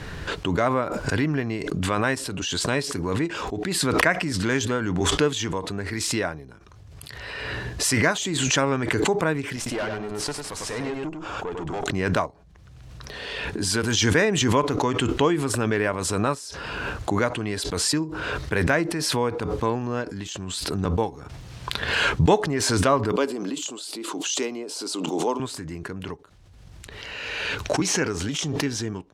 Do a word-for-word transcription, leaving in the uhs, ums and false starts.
Тогава Римляни дванадесета до шестнадесета глави описват как изглежда любовта в живота на християнина. Сега ще изучаваме какво прави християнин със спасението, което Бог ни е дал. За да живеем живота, който Той възнамерява за нас, когато ни е спасил, предайте своята пълна личност на Бога. Бог ни е създал да бъдем личности в общение с отговорност един към друг. Кои са различните взаимоотношения